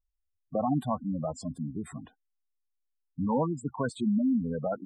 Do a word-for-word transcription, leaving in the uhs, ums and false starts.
But I'm talking about something different. Nor is the question mainly about